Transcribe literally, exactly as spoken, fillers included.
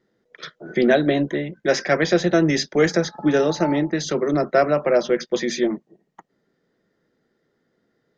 Finalmente, las cabezas eran dispuestas cuidadosamente sobre una tabla para su exposición.